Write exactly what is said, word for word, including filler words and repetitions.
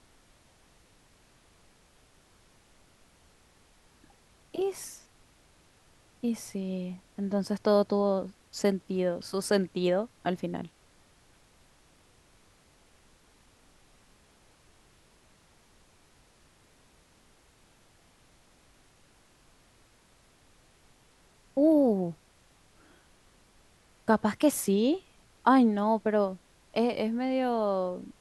Es, y sí, entonces todo tuvo sentido, su sentido al final. Uh, capaz que sí. Ay, no, pero es, es medio.